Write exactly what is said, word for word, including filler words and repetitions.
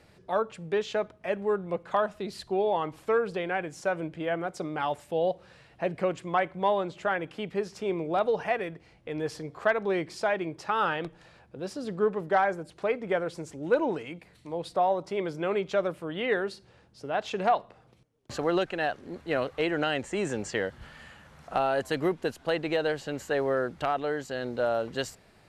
Archbishop Edward McCarthy School on Thursday night at seven p m That's a mouthful. Head coach Mike Mullins trying to keep his team level-headed in this incredibly exciting time. This is a group of guys that's played together since Little League. Most all the team has known each other for years, so that should help. So we're looking at, you know, eight or nine seasons here. Uh, it's a group that's played together since they were toddlers, and uh, just